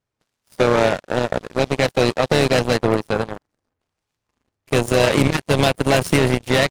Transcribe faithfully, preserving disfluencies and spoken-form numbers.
So, uh, uh, let me get the, I'll tell you guys like the what he said. Because uh, he met them after last year's eject.